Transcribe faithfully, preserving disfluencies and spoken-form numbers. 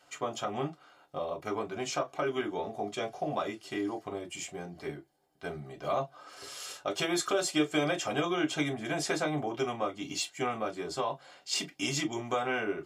휴대폰 창문 어, 백 원 드는 샵 팔구일공 공짜인 콩마이케이로 보내주시면 되, 됩니다. 아, 케이비에스 클래식 에프엠의 저녁을 책임지는 세상의 모든 음악이 이십 주년을 맞이해서 십이 집 음반을